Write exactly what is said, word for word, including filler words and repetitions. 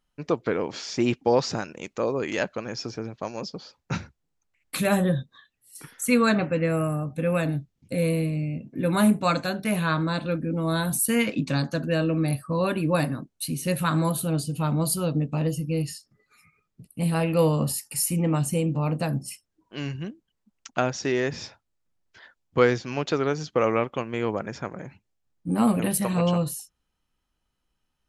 tanto, pero sí posan y todo, y ya con eso se hacen famosos. Claro. Sí, bueno, pero, pero bueno, eh, lo más importante es amar lo que uno hace y tratar de dar lo mejor. Y bueno, si sé famoso o no sé famoso, me parece que es, es algo s- que sin demasiada importancia. Ujú, así es. Pues muchas gracias por hablar conmigo, Vanessa. Me, No, me gustó gracias a mucho. vos.